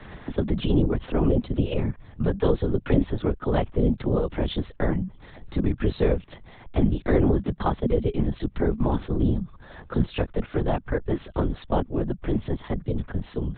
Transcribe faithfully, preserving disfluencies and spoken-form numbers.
So the genii were thrown into the air, but those of the princes were collected into a precious urn to be preserved, and the urn was deposited in a superb mausoleum constructed for that purpose on the spot where the princess had been consumed.